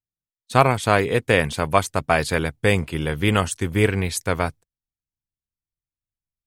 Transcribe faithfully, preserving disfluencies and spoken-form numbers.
Sara sai eteensä vastapäiselle penkille vinosti virnistävät